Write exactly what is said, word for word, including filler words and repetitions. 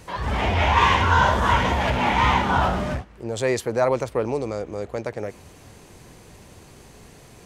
Y no sé, después de dar vueltas por el mundo me, me doy cuenta que no hay